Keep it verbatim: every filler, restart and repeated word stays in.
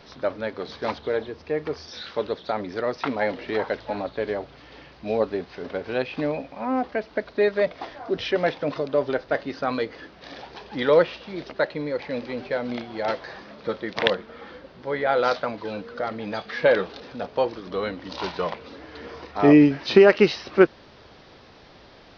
z dawnego Związku Radzieckiego, z hodowcami z Rosji. Mają przyjechać po materiał młody we wrześniu, a perspektywy utrzymać tą hodowlę w takiej samej ilości i z takimi osiągnięciami jak do tej pory. Bo ja latam gołąbkami na przelot, na powrót gołębi do domu. A... Czy jakieś